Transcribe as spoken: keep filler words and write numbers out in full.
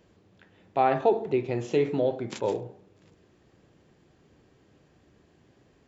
but I hope they can save more people